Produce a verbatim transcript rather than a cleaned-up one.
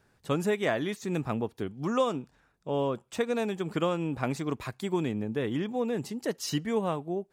전 세계에 알릴 수 있는 방법들. 물론 어 최근에는 좀 그런 방식으로 바뀌고는 있는데 일본은 진짜 집요하고